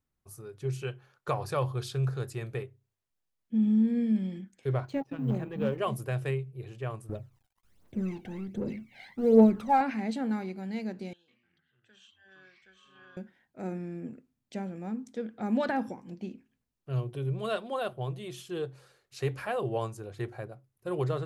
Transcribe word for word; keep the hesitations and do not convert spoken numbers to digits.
子，就是搞笑和深刻兼备，嗯，对吧？这样像你看那个《让子弹飞》也是这样子的。对对对，我突然还想到一个那个电影，就是就是嗯，叫什么？就啊，末代皇帝》。嗯，对对，末代末代皇帝是谁拍的我忘记了谁拍的，但是我知道是